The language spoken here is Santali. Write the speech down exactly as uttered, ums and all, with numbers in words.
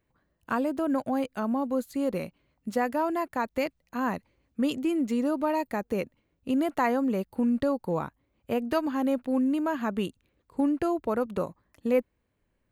ᱟᱞᱮ ᱫᱚ ᱱᱚᱜᱼᱚᱭ ᱟᱸᱵᱟᱵᱟᱹᱥᱭᱟᱹ ᱨᱮ ᱡᱟᱜᱟᱣᱱᱟ ᱠᱟᱛᱮᱫ ᱟᱨ ᱢᱤᱫ ᱫᱤᱱ ᱡᱤᱨᱟᱹᱣ ᱵᱟᱲᱟ ᱠᱟᱛᱮᱫ ᱤᱱᱟᱹ ᱛᱟᱭᱚᱢ ᱞᱮ ᱠᱷᱩᱱᱴᱟᱹᱣ ᱠᱚᱣᱟ ᱾ ᱮᱠᱫᱚᱢ ᱦᱟᱱᱮ ᱯᱩᱨᱱᱤᱢᱟ ᱦᱟᱹᱵᱤᱡ ᱠᱷᱩᱱᱴᱟᱹᱣ ᱯᱚᱨᱚᱵᱽ ᱫᱚ ᱞᱮ